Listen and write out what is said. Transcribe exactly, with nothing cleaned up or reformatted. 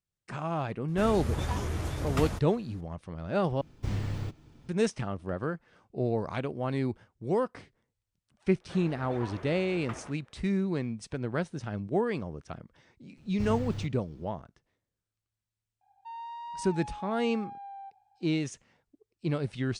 God, I don't know, but oh, what don't you want from my life? Oh, well, in this town forever, or I don't want to work fifteen hours a day and sleep two and spend the rest of the time worrying all the time. You, you know what you don't want. So the time is, you know, if you're